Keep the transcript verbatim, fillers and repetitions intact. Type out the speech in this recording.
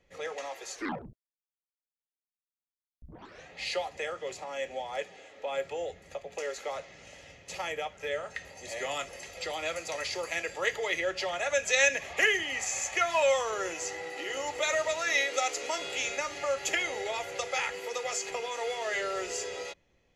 Clear one off his shot there, goes high and wide by Bolt. A couple players got tied up there. He's and gone. John Evans on a short-handed breakaway here. John Evans in. He scores! You better believe that's monkey number two off the back for the West Kelowna Warriors.